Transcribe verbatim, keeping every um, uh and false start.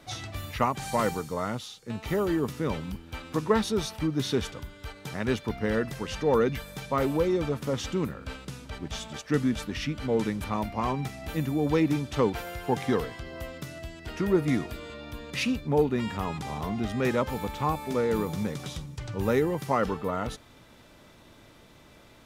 Chopped fiberglass and carrier film progresses through the system and is prepared for storage by way of the festooner, which distributes the sheet molding compound into a waiting tote for curing. To review, sheet molding compound is made up of a top layer of mix, a layer of fiberglass,